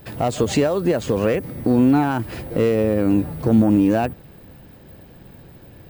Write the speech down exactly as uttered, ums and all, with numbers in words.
Asociados de Azorret, una eh, comunidad